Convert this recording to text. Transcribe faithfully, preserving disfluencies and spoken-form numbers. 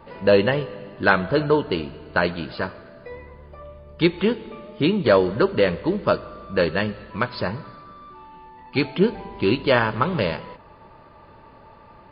đời nay làm thân nô tỳ tại vì sao? Kiếp trước hiến dầu đốt đèn cúng Phật, đời nay mắt sáng. Kiếp trước chửi cha mắng mẹ,